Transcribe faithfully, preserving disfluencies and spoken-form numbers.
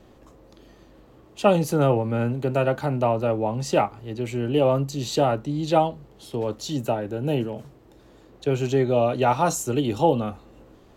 上一次呢，我们跟大家看到在王下，也就是列王记下第一章所记载的内容，就是这个亚哈死了以后呢，